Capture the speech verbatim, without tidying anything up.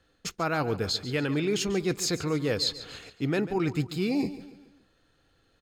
τους παράγοντες για να μιλήσουμε για τις εκλογές. Οι μεν πολιτικοί